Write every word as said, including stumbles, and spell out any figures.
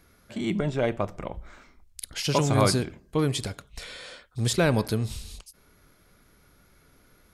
I będzie iPad Pro. Szczerze mówiąc, powiem Ci tak. Myślałem o tym,